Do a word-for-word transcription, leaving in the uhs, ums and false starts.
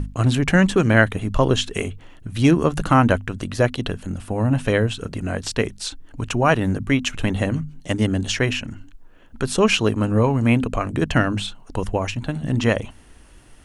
On his return to America, he published a View of the Conduct of the Executive in the Foreign Affairs of the United States, which widened the breach between him and the administration. But socially, Monroe remained upon good terms with both Washington and Jay.